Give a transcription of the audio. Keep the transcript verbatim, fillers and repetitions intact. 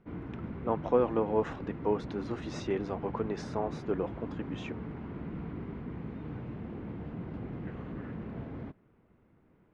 L'empereur leur offre des postes officiels en reconnaissance de leurs contributions.